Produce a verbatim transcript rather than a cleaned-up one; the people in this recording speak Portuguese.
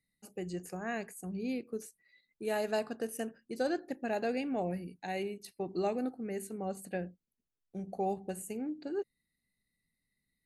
hóspedes lá que são ricos, e aí vai acontecendo. E toda temporada alguém morre. Aí, tipo, logo no começo mostra um corpo assim, tudo